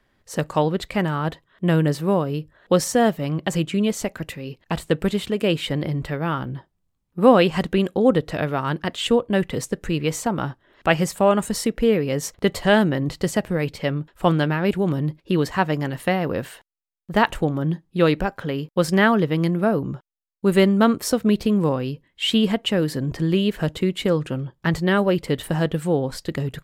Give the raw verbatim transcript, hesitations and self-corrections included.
Sir Coleridge Kennard, known as Roy, was serving as a junior secretary at the British legation in Tehran. Roy had been ordered to Iran at short notice the previous summer by his Foreign Office superiors determined to separate him from the married woman he was having an affair with. That woman, Joy Buckley, was now living in Rome. Within months of meeting Roy, she had chosen to leave her two children and now waited for her divorce to go to